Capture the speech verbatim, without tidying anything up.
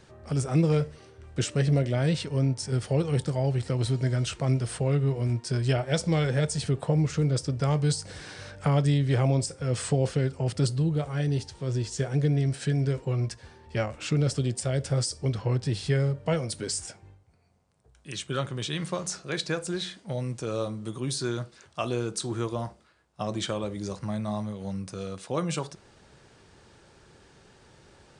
Alles andere besprechen wir gleich und äh, freut euch drauf. Ich glaube, es wird eine ganz spannende Folge. Und äh, ja, erstmal herzlich willkommen. Schön, dass du da bist, Adi. Wir haben uns äh, Vorfeld auf das Du geeinigt, was ich sehr angenehm finde. Und ja, schön, dass du die Zeit hast und heute hier bei uns bist. Ich bedanke mich ebenfalls recht herzlich und äh, begrüße alle Zuhörer. Adi Schala, wie gesagt, mein Name, und äh, freue mich auf